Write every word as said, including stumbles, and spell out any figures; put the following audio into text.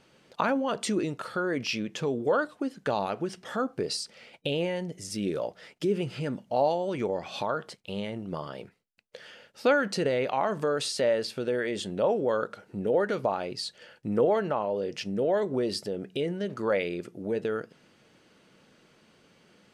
I want to encourage you to work with God with purpose and zeal, giving Him all your heart and mind. Third, today, our verse says, "For there is no work, nor device, nor knowledge, nor wisdom in the grave whither